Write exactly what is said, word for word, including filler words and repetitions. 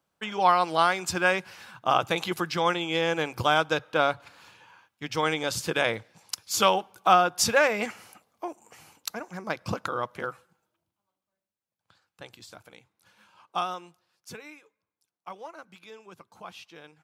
You are online today. Uh, thank you for joining in, and glad that uh, you're joining us today. So uh, today, oh, I don't have my clicker up here. Thank you, Stephanie. Um, today, I want to begin with a question